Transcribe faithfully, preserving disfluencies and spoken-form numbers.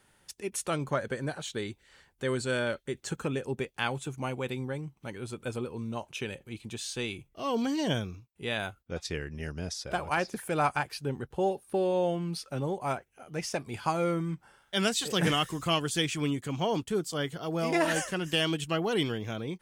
It stung quite a bit, and actually, there was a. It took a little bit out of my wedding ring. Like there was a, there's a little notch in it where you can just see. Oh man, yeah, that's your near miss. That, I had to fill out accident report forms and all. I, they sent me home, and that's just like an awkward conversation when you come home too. It's like, oh, well, yeah. I kind of damaged my wedding ring, honey.